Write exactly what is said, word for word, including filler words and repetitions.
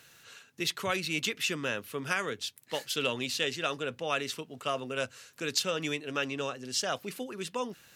this crazy Egyptian man from Harrods bops along. He says, you know, I'm going to buy this football club. I'm going to going to turn you into the Man United of the South. We thought he was bonkers.